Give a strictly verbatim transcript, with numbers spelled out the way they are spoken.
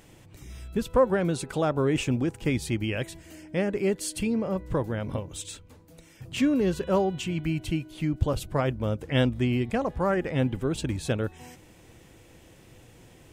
This program is a collaboration with K C B X and its team of program hosts. June is L G B T Q plus Pride Month, and the Gala Pride and Diversity Center